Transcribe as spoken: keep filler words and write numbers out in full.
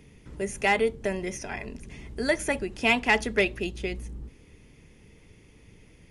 with scattered thunderstorms. It looks like we can't catch a break, Patriots.